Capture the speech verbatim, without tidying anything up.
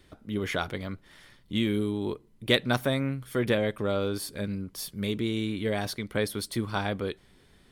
you were shopping him. You get nothing for Derrick Rose, and maybe your asking price was too high, but